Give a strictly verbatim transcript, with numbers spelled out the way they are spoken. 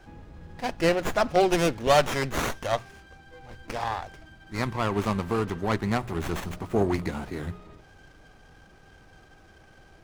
God damn it, stop holding a grudge and stuff. Oh my god. The Empire was on the verge of wiping out the Resistance before we got here.